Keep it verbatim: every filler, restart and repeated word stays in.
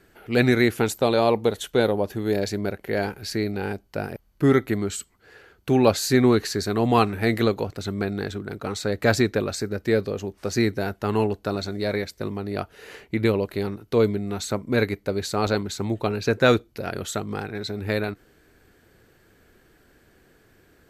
Leni Riefenstahl ja Albert Speer ovat hyviä esimerkkejä siinä, että pyrkimys tulla sinuiksi sen oman henkilökohtaisen menneisyyden kanssa ja käsitellä sitä tietoisuutta siitä, että on ollut tällaisen järjestelmän ja ideologian toiminnassa merkittävissä asemissa mukana, se täyttää jossain määrin sen heidän